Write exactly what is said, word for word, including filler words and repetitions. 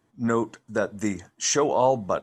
Note that the Show All button